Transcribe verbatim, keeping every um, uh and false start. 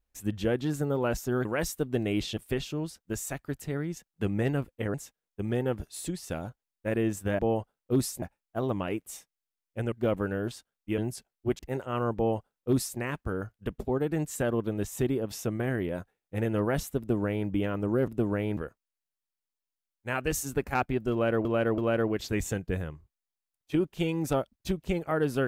The judges and the lesser, the rest of the nation, officials, the secretaries, the men of Aaron, the men of Susa, that is the Osna Elamites, and the governors, the ones which an honorable Osnapper deported and settled in the city of Samaria and in the rest of the reign beyond the river, the rain. Now this is the copy of the letter, letter, letter which they sent to him. To kings, to King Artaxerxes.